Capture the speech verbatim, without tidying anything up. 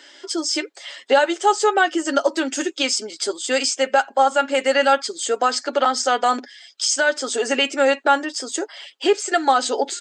çalışayım. Rehabilitasyon merkezlerinde atıyorum çocuk gelişimci çalışıyor. İşte bazen P D R'ler çalışıyor. Başka branşlardan kişiler çalışıyor. Özel eğitim öğretmenleri çalışıyor. Hepsinin maaşı otuz